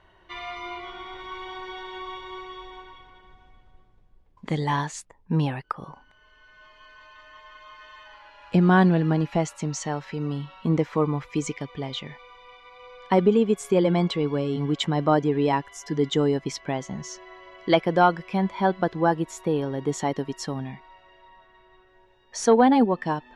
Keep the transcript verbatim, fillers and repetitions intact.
The Last Miracle. Emmanuel manifests himself in me in the form of physical pleasure. I believe it's the elementary way in which my body reacts to the joy of his presence, like a dog can't help but wag its tail at the sight of its owner. So when I woke up,